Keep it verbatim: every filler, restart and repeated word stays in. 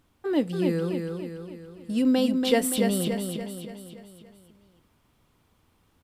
Some of you, you may just need